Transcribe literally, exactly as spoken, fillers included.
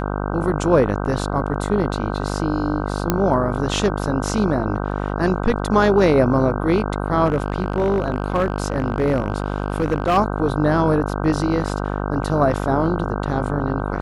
overjoyed at this opportunity to see some more of the ships and seamen, and picked my way among a great crowd of people and carts and bales, for the dock was now at its busiest, until I found the tavern in question.